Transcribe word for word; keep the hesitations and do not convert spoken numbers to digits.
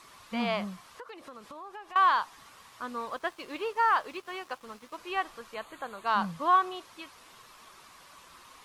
で、うんうん、特にその動画があの私売りが売りというかその自己 ピーアール としてやってたのが、うん、ゴアミって言って